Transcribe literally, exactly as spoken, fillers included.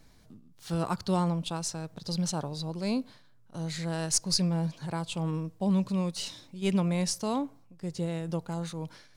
v aktuálnom čase, preto sme sa rozhodli, že skúsime hráčom ponúknuť jedno miesto, kde dokážu